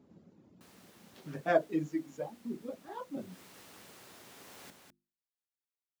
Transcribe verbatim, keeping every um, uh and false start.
That is exactly what happened.